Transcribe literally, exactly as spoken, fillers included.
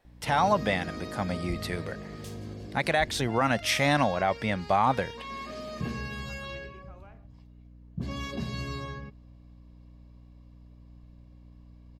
Taliban and become a YouTuber. I could actually run a channel without being bothered.